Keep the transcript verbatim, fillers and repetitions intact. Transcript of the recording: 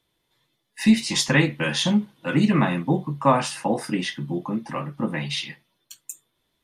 Fyftjin streekbussen ride mei in bûkenkast fol Fryske boeken troch de provinsje.